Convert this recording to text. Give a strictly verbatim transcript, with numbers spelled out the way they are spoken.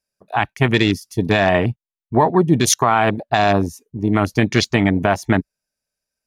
activities today, what would you describe as the most interesting investment?